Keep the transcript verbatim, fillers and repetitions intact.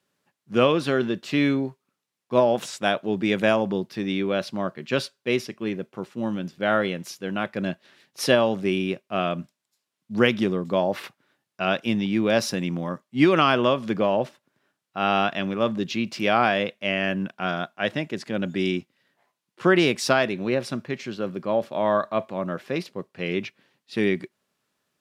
Those are the two Golfs that will be available to the U S market. Just basically the performance variants. They're not going to sell the um, regular Golf uh, in the U S anymore. You and I love the Golf, uh, and we love the G T I, and uh, I think it's going to be pretty exciting. We have some pictures of the Golf R up on our Facebook page, so you